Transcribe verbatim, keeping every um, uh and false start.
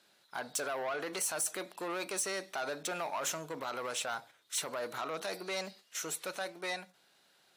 আর যারা already subscribe করে রেখেছে তাদের জন্য অসংখ্য ভালোবাসা। সবাই ভালো থাকবেন, সুস্থ থাকবেন।